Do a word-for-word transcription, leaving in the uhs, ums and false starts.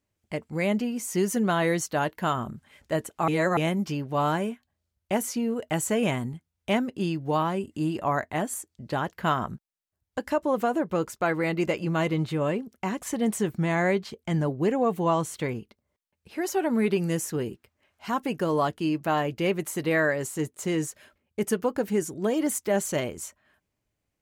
at randy susan myers dot com. That's R A N D Y S U S A N M E Y E R S dot com. A couple of other books by Randy that you might enjoy, Accidents of Marriage and The Widow of Wall Street. Here's what I'm reading this week. Happy-Go-Lucky by David Sedaris. It's his. It's a book of his latest essays.